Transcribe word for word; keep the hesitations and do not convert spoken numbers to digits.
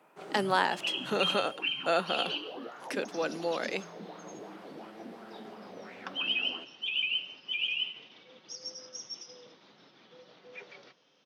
and laughed. Uh-huh. Good one, Maury.